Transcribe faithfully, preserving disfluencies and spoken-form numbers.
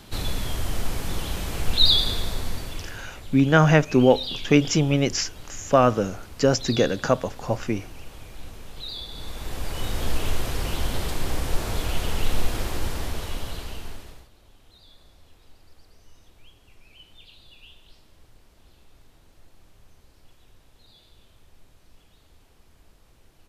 We now have to walk twenty minutes farther just to get a cup of coffee.